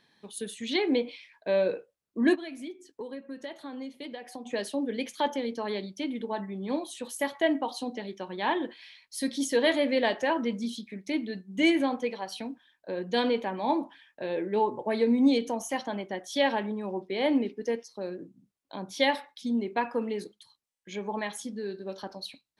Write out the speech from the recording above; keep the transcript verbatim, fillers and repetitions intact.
sur ce sujet, mais euh, le Brexit aurait peut-être un effet d'accentuation de l'extraterritorialité du droit de l'Union sur certaines portions territoriales, ce qui serait révélateur des difficultés de désintégration euh, d'un État membre. Euh, le Royaume-Uni étant certes un État tiers à l'Union européenne, mais peut-être euh, un tiers qui n'est pas comme les autres. Je vous remercie de, de votre attention.